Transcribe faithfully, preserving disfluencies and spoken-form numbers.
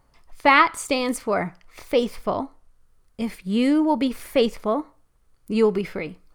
FAT stands for faithful. If you will be faithful, you will be free.